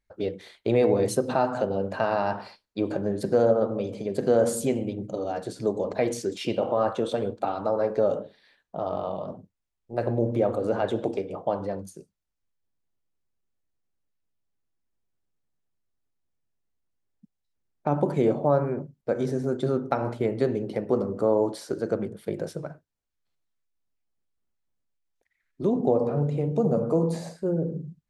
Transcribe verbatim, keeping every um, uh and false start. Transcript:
边，因为我也是怕可能他有可能这个每天有这个限名额啊，就是如果太迟去的话，就算有达到那个呃那个目标，可是他就不给你换这样子。他不可以换的意思是就是当天就明天不能够吃这个免费的是吧？如果当天不能够吃，